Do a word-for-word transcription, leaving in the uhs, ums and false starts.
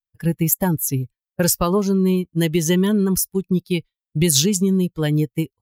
закрытой станции, расположенной на безымянном спутнике безжизненной планеты